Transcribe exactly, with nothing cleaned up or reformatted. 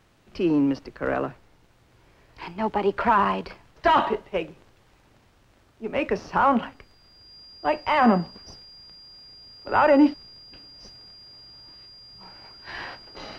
Teen, Mister Corella. And nobody cried. Stop it, Peggy. You make us sound like, like animals, without any...